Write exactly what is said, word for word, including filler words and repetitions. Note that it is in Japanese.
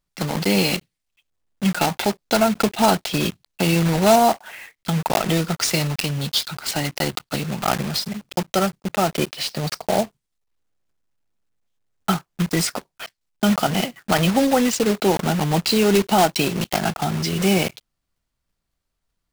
たので、なんかポットラックパーティーというのが、なんか留学生向けに企画されたりとかいうのがありますね。ポットラックパーティーって知ってますか？あ、本当ですか。なんかね、まあ日本語にすると、なんか持ち寄りパーティーみたいな感じで、